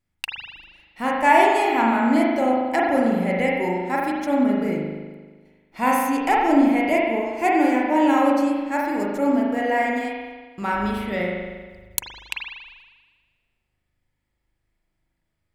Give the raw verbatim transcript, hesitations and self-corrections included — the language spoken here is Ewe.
Ha kae nye ha mamlɛtɔ eƒonyi he ɖe go hafi trɔ megbe? Ha si eƒonyi he ɖe go henɔ yeƒe lãwo dzi hafi wòtrɔ megbe lae nye mamixɔe.